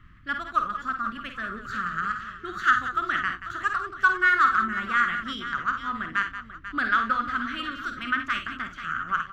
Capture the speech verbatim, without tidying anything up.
แล้วปรากฏว่าพอตอนที่ไปเจอลูกค้าลูกค้าเขาก็เหมือนแบบเขาก็ต้องจ้องหน้าเราตามมารยาทอะพี่แต่ว่าพอเหมือนแบบเหมือนเราโดนทำให้รู้สึกไม่มั่นใจตั้งแต่เช้าอะ